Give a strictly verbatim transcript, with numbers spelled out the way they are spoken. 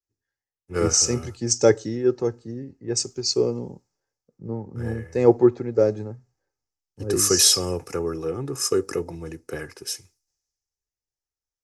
E sempre Aham. quis estar aqui, eu tô aqui, e essa pessoa não não não É. tem a oportunidade, né. E tu foi Mas só pra Orlando ou foi pra alguma ali perto, assim?